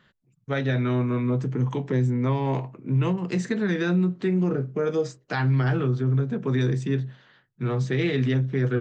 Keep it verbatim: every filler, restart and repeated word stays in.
Vaya, no, no, no te preocupes, no, no, es que en realidad no tengo recuerdos tan malos. Yo no te podría decir, no sé, el día que